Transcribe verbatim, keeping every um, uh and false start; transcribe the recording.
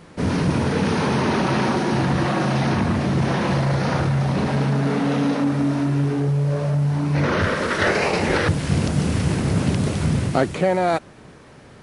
I cannot